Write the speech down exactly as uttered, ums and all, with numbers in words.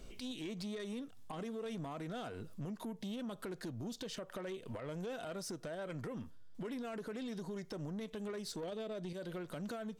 டிஏஜிஐயின் அறிவுரை மாறினால் முன்கூட்டியே மக்களுக்கு பூஸ்டர் ஷாட்களை வழங்க அரசு தயார் என்றும் வெளிநாடுகளில் இது குறித்த முன்னேற்றங்களை சுகாதார அதிகாரிகள் கண்காணித்து